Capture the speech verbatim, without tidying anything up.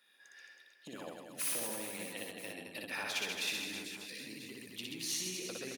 you know, farming and, and, and pasturing to, do you see a big